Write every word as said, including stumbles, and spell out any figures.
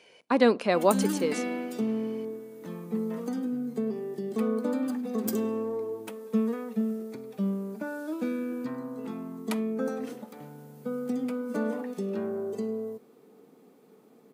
I don't care what it is.